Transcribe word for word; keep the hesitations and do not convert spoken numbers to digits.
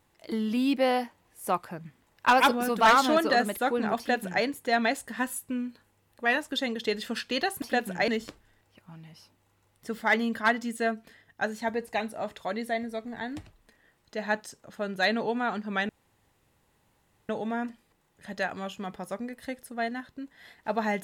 liebe Socken. Aber, Aber so, so warme, schon, so dass mit Socken auf Platz eins der meistgehassten Weihnachtsgeschenke steht. Ich verstehe das nicht. Platz eins nicht. Ich auch nicht. So vor allen Dingen gerade diese, also ich habe jetzt ganz oft Ronny seine Socken an. Der hat von seiner Oma und von meiner Oma, hat er immer schon mal ein paar Socken gekriegt zu Weihnachten. Aber halt